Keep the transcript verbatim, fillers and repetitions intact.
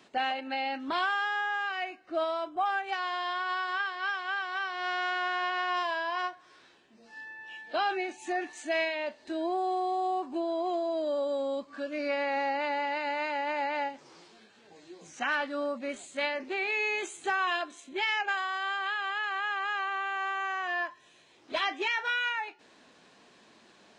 Daj me, majko moja, to mi srce tugu krije. Zaljubi se nisam smjela, ja djevojka